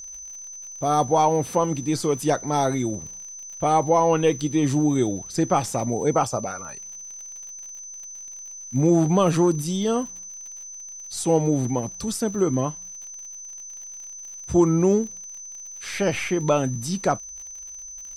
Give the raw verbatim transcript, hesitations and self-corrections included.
par rapport à une femme qui te sorti avec mari ou, par rapport à un nèg qui te joué ou, c'est pas ça, moi, et pas ça balay. Mouvement jodi, son mouvement tout simplement pour nous chercher bandit cap